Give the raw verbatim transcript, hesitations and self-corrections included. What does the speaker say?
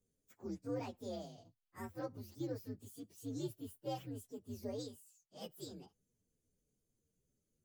Κουλτούρα και ανθρώπους γύρω σου της υψηλής της τέχνης και της ζωής. Έτσι είναι.